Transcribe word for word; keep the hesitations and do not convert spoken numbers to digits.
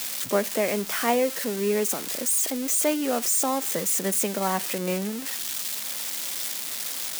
worked their entire careers on this, and you say you have solved this in a single afternoon?